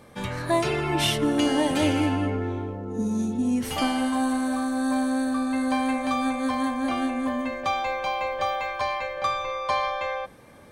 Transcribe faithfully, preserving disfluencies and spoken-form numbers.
海水一方。